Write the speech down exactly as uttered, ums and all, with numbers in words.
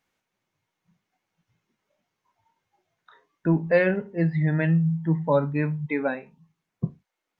To err is human, to forgive divine.